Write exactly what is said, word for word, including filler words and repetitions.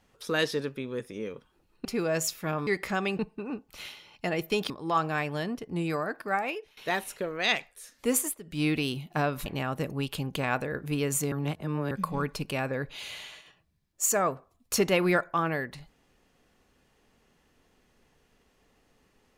Pleasure to be with you. To us from, you're coming, and I think Long Island, New York, right? That's correct. This is the beauty of now that we can gather via Zoom and we record mm-hmm. together. So today we are honored